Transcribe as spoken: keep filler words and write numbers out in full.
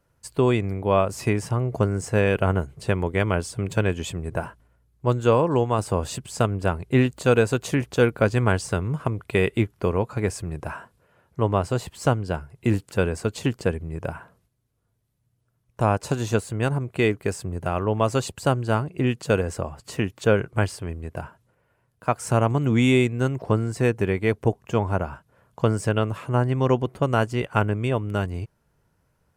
스도인과 세상 권세라는 제목의 말씀 전해주십니다. 먼저 로마서 십삼 장 일 절에서 칠 절까지 말씀 함께 읽도록 하겠습니다. 로마서 십삼 장 일 절에서 칠 절입니다. 다 찾으셨으면 함께 읽겠습니다. 로마서 십삼 장 일 절에서 칠 절 말씀입니다. 각 사람은 위에 있는 권세들에게 복종하라. 권세는 하나님으로부터 나지 않음이 없나니